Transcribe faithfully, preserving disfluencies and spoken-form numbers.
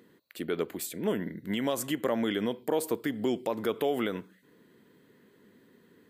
тебе, допустим, ну, не мозги промыли, но просто ты был подготовлен